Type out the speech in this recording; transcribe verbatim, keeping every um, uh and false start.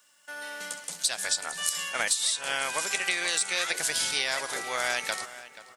Sad face or not. Alright, so what we're gonna do is go back over here where we were and got the